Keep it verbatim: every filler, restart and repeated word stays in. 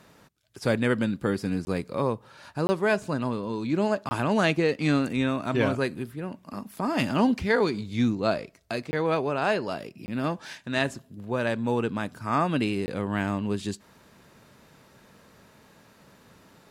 So I'd never been the person who's like, oh, I love wrestling. Oh, oh you don't like? Oh, I don't like it. You know, you know. I'm yeah. always like, if you don't, oh, fine. I don't care what you like. I care about what I like. You know, and that's what I molded my comedy around. Was just